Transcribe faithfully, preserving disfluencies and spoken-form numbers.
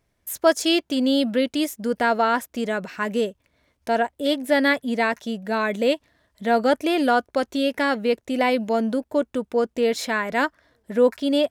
त्यसपछि तिनी ब्रिटिस दूतावासतिर भागे तर एकजना इराकी गार्डले रगतले लतपतिएका व्यक्तिलाई बन्दुकको टुप्पो तेर्स्याएर रोकिने